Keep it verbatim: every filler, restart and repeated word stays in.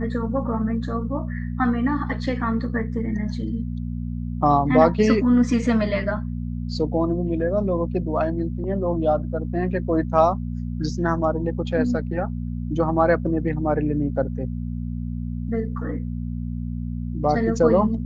Job हो, government job हो, हमें ना अच्छे काम तो करते रहना चाहिए, हाँ है ना, बाकी सुकून उसी से मिलेगा। सुकून भी मिलेगा, लोगों की दुआएं मिलती हैं, लोग याद करते हैं कि कोई था जिसने हमारे लिए कुछ ऐसा हम्म, किया जो हमारे अपने भी हमारे लिए नहीं करते। बिल्कुल। बाकी चलो कोई चलो, नहीं।